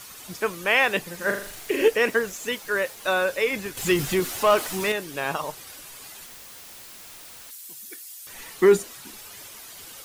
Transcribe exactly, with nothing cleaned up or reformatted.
demand in her, in her secret uh, agency to fuck men now. Where's